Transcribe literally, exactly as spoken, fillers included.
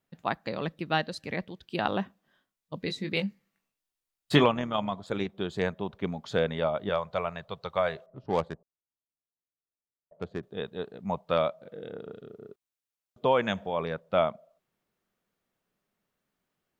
että vaikka jollekin väitöskirjatutkijalle sopisi hyvin. Silloin nimenomaan, kun se liittyy siihen tutkimukseen ja, ja on tällainen totta kai suosittu, mutta toinen puoli, että